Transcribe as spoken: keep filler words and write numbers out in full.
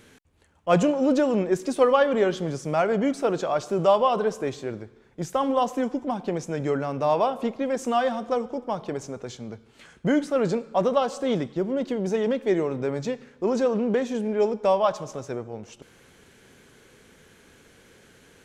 Acun Ilıcalı'nın eski Survivor yarışmacısı Merve Büyüksaraç'a açtığı dava adres değiştirdi. İstanbul Asliye Hukuk Mahkemesi'nde görülen dava Fikri ve Sınai Haklar Hukuk Mahkemesi'ne taşındı. Büyüksaraç'ın "adada aç değildik, yapım ekibi bize yemek veriyordu" demeci Ilıcalı'nın beş yüz bin liralık dava açmasına sebep olmuştu.